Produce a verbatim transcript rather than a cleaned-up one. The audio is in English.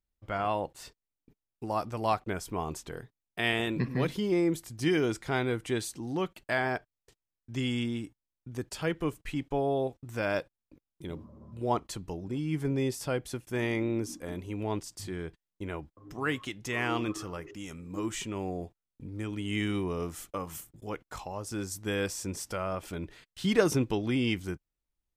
about Lo- the Loch Ness Monster. And mm-hmm. what he aims to do is kind of just look at the the type of people that, you know, want to believe in these types of things, and he wants to, you know, break it down into like the emotional milieu of of what causes this and stuff. And he doesn't believe that